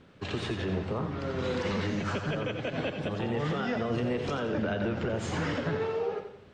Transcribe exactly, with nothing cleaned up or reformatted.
Tout ce que j'aimais pas, dans une, dans une F un, dans une F un à deux places.